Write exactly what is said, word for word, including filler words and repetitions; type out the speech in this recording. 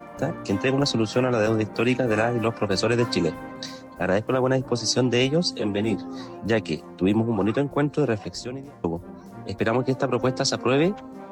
que entrega una solución a la deuda histórica de las y los profesores de Chile. Agradezco la buena disposición de ellos en venir, ya que tuvimos un bonito encuentro de reflexión y diálogo. Esperamos que esta propuesta se apruebe